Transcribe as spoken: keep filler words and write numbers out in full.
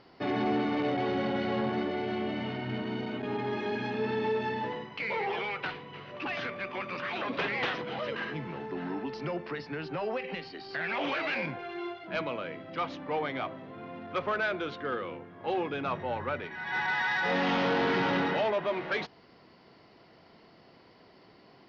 You know the rules. No prisoners, no witnesses. There are no women. Emily, just growing up. The Fernandez girl, old enough already. All of them face